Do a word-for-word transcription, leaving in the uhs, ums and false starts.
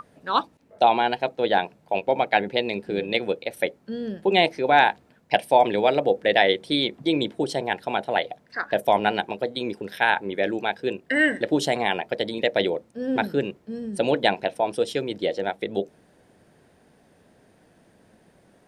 เนาะต่อมานะครับตัวอย่างของป้องกันการประเภทหนึ่งคือ network effect พูดง่ายคือว่าแพลตฟอร์มหรือว่าระบบใดๆที่ยิ่งมีผู้ใช้งานเข้ามาเท่าไหร่แพลตฟอร์มนั้นอ่ะมันก็ยิ่งมีคุณค่ามี value มากขึ้นและผู้ใช้งานอ่ะก็จะยิ่งได้ประโยชน์มากขึ้นสมมติอย่างแพลตฟอร์มโซเชียลมีเดียใช่ไหม Facebook